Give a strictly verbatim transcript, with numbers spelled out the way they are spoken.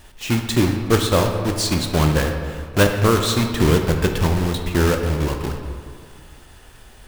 She too herself would cease one day. Let her see to it that the tone was pure and lovely.